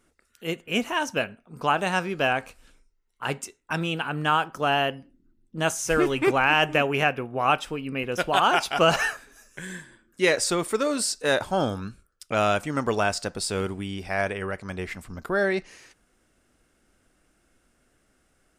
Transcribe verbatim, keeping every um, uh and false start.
It it has been. I'm glad to have you back. I, I mean, I'm not glad, necessarily glad that we had to watch what you made us watch, but... Yeah, so for those at home, uh, if you remember last episode, we had a recommendation from McCrary.